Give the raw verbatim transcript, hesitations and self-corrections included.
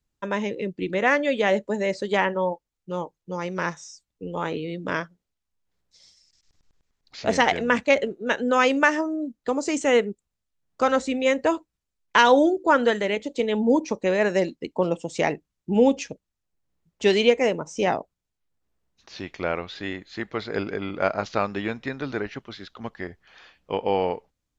más en, en primer año, ya después de eso ya no, no, no hay más, no hay más. O Sí, sea, más entiendo. que, ma- no hay más, mm, ¿cómo se dice? Conocimientos, aun cuando el derecho tiene mucho que ver del- de- con lo social, mucho. Yo diría que demasiado. Sí, claro, sí, sí, pues el, el- a- hasta donde yo entiendo el derecho, pues sí es como que, o,